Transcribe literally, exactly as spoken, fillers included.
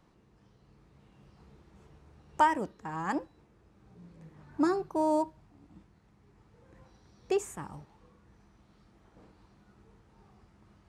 parutan, mangkuk, pisau.